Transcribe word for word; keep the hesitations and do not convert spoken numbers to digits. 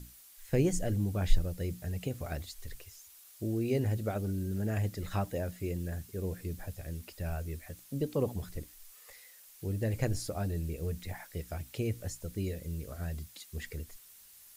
فيسأل مباشرة طيب أنا كيف أعالج التركيز؟ وينهج بعض المناهج الخاطئة في أنه يروح يبحث عن كتاب، يبحث بطرق مختلفة. ولذلك هذا السؤال اللي أوجه حقيقة، كيف أستطيع أني أعالج مشكلة